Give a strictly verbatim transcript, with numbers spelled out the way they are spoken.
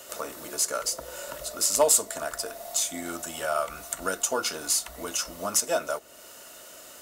plate we discussed. So this is also connected to the um, red torches, which once again, that